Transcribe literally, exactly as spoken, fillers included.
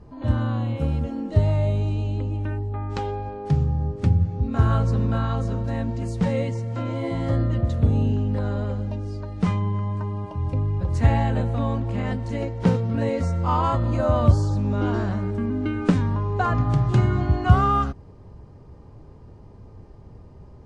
Night and day, miles and miles of empty space in between us. A telephone can't take the place of your smile, but you